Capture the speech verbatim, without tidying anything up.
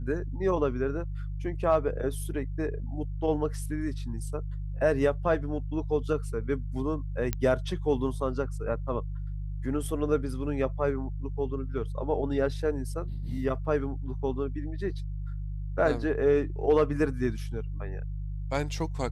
de. Niye olabilirdi? Çünkü abi e, sürekli mutlu olmak istediği için insan, eğer yapay bir mutluluk olacaksa ve bunun e, gerçek olduğunu sanacaksa, yani tamam, günün sonunda biz bunun yapay bir mutluluk olduğunu biliyoruz ama onu yaşayan insan yapay bir mutluluk olduğunu bilmeyeceği için bence Evet. e, olabilir diye düşünüyorum ben yani. Ben çok farklı